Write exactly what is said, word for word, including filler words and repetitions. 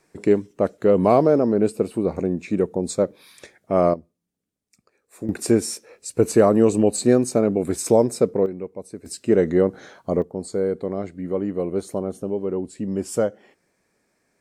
tak máme na ministerstvu zahraničí dokonce funkci speciálního zmocněnce nebo vyslance pro indopacifický region a dokonce je to náš bývalý velvyslanec nebo vedoucí mise